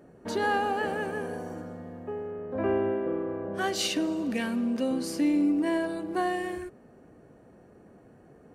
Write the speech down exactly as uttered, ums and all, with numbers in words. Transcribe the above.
Asciugandosi nel vento.